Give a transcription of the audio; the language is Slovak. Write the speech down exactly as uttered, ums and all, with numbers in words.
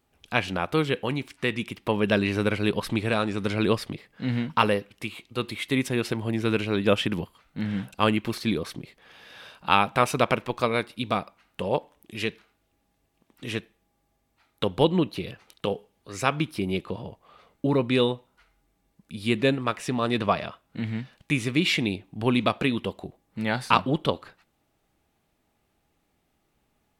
Až na to, že oni vtedy, keď povedali, že zadržali osmých, reálne zadržali osmých. Mm-hmm. Ale tých, do tých štyridsaťosem hodín zadržali ďalší dvoch. Mm-hmm. A oni pustili osmých. A tam sa dá predpokladať iba to, že, že to bodnutie, to zabitie niekoho urobil jeden, maximálne dvaja. Mm-hmm. Tí zvyšní boli iba pri útoku. Jasne. A útok